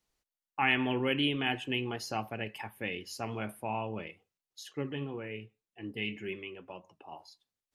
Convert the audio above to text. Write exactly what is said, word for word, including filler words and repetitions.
I am already imagining myself at a cafe somewhere far away, scribbling away and daydreaming about the past.